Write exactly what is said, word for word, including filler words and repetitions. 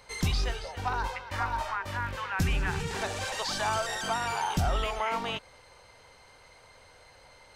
Díselo, pa. Estamos matando la liga. Lo sabes, pa. Hablo, mami.